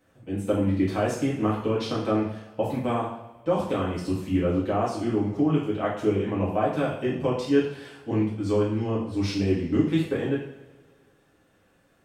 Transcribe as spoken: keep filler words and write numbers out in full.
Wenn es dann um die Details geht, macht Deutschland dann offenbar doch gar nicht so viel. Also Gas, Öl und Kohle wird aktuell immer noch weiter importiert und soll nur so schnell wie möglich beendet